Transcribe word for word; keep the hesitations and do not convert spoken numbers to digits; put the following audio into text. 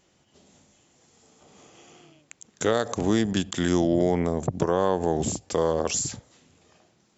как выбить леона в бравл старс